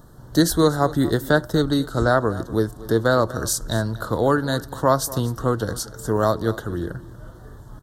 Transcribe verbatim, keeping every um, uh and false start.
This will help you effectively collaborate with developers and coordinate cross-team projects throughout your career.